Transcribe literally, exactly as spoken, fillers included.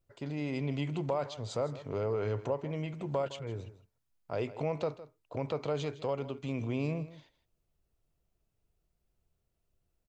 aquele inimigo do Batman, sabe? É, o é o próprio inimigo do Batman mesmo. Aí conta, conta a trajetória do Pinguim.